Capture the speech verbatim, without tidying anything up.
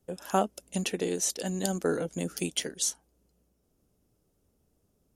H U P introduced a number of new features.